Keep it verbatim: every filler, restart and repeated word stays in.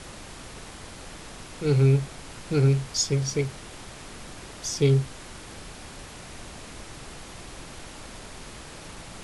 Uhum. Uhum. Sim, sim. Sim.